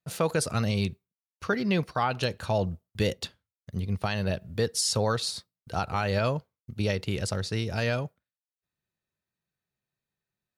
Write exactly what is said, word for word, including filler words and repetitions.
focus on a pretty new project called Bit, and you can find it at bitsource dot io, B I T S R C I O.